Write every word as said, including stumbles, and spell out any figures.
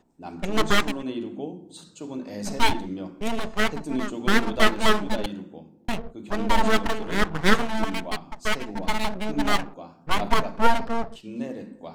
남쪽은 솔론에 이르고 서쪽은 에셀에 이르며 해뜨는 쪽은 요단에서 유다에 이르고 그 견고한 지역들은 과 세부와 흑막과 라브과 긴네렛과